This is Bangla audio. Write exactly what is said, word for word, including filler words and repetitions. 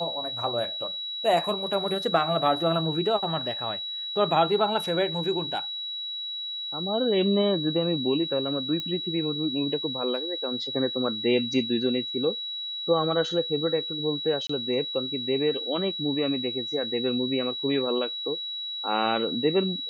অনেক ভালো অ্যাক্টর। তো এখন মোটামুটি হচ্ছে বাংলা ভারতীয় বাংলা মুভিটাও আমার দেখা হয়। তোমার ভারতীয় বাংলা ফেভারিট মুভি কোনটা? আমার এমনি যদি আমি বলি তাহলে আমার দুই পৃথিবী মুভিটা খুব ভালো লাগে, কারণ সেখানে তোমার দেবজিৎ দুইজনেই ছিল। তো আমার আসলে ফেভারিট অ্যাক্টর বলতে আসলে দেব, কারণ কি দেবের অনেক মুভি আমি দেখেছি আর দেবের মুভি আমার খুবই ভালো লাগতো। আর দেবের